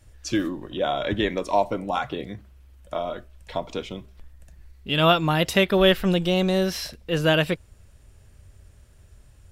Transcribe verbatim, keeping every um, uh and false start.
to, yeah, a game that's often lacking uh, competition. You know what my takeaway from the game is? Is that if it